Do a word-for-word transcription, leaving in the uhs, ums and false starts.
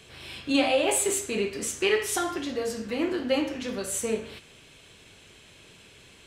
E é esse Espírito, o Espírito Santo de Deus vivendo dentro de você,